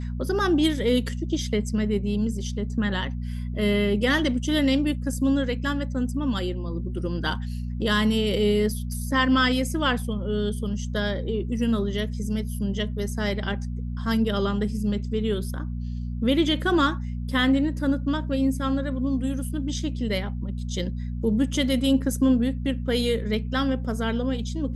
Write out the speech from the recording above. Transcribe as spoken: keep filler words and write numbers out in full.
O zaman bir e, küçük işletme dediğimiz işletmeler e, genelde bütçelerin en büyük kısmını reklam ve tanıtıma mı ayırmalı bu durumda? Yani e, sermayesi var son, e, sonuçta e, ürün alacak, hizmet sunacak vesaire, artık hangi alanda hizmet veriyorsa verecek, ama kendini tanıtmak ve insanlara bunun duyurusunu bir şekilde yapmak için bu bütçe dediğin kısmın büyük bir payı reklam ve pazarlama için mi